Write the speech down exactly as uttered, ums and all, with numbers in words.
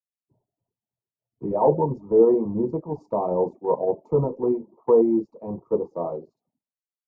The album's varying musical styles were alternately praised and criticized.